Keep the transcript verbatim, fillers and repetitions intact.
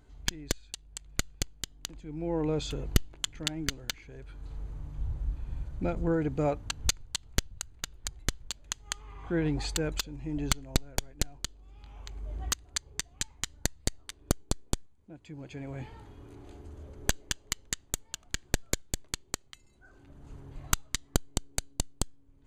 piece into more or less a triangular shape. I'm not worried about creating steps and hinges and all that right now. Not too much anyway.